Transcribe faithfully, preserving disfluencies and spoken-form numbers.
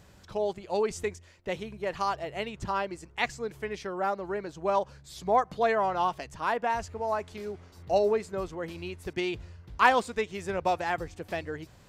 Cold. He always thinks that he can get hot at any time. He's an excellent finisher around the rim as well. Smart player on offense. High basketball I Q. Always knows where he needs to be. I also think he's an above average defender. He